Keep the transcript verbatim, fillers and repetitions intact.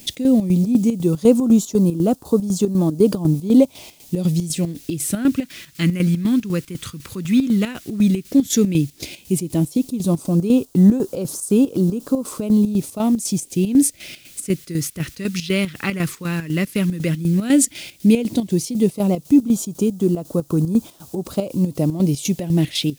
ont eu l'idée de révolutionner l'approvisionnement des grandes villes. Leur vision est simple, un aliment doit être produit là où il est consommé. Et c'est ainsi qu'ils ont fondé l'E F C, l'Eco-Friendly Farm Systems. Cette start-up gère à la fois la ferme berlinoise, mais elle tente aussi de faire la publicité de l'aquaponie auprès notamment des supermarchés.